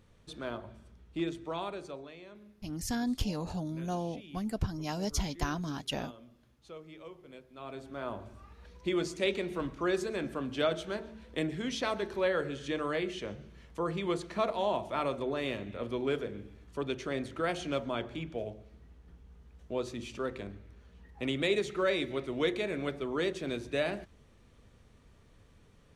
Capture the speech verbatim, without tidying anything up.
平山橋紅路揾個朋友一齊打麻雀。He was taken from prison and from judgment, and who shall declare his generation? For he was cut off out of the land of the living. For the transgression of my people was he stricken. And he made his grave with the wicked and with the rich in his death.